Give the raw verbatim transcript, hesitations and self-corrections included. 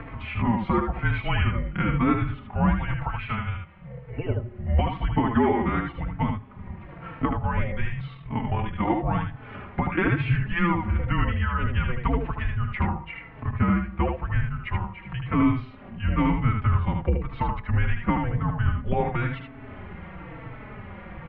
to sacrificially, and, and that is greatly appreciated, mostly by God, actually, but Evergreen needs uh, money to operate. But as you give and do it a year in giving, don't forget your church, okay? Don't forget your church, because you know that there's a pulpit search committee coming. There'll be a lot of extra